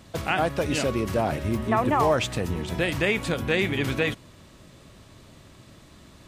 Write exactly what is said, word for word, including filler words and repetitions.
I, I thought you, you said know, he had died. He, he no, divorced no. ten years ago. Dave, Dave, Dave, it was Dave.